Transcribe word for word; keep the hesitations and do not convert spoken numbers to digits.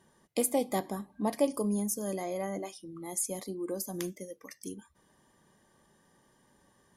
Esta etapa marca el comienzo de la era de la gimnasia rigurosamente deportiva.